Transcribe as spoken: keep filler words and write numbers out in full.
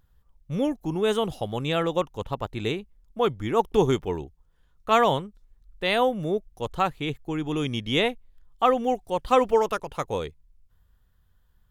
মোৰ কোনো এজন সমনীয়াৰ লগত কথা পাতিলেই মই বিৰক্ত হৈ পৰোঁ কাৰণ তেওঁ মোক কথা শেষ কৰিবলৈ নিদিয়ে আৰু মোৰ কথাৰ ওপৰতে কথা কয়।